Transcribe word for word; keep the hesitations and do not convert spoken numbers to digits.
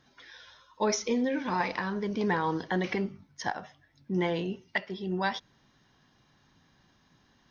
Oes unrhyw rhai am fynd i mewn yn y gyntaf, neu ydy hi'n well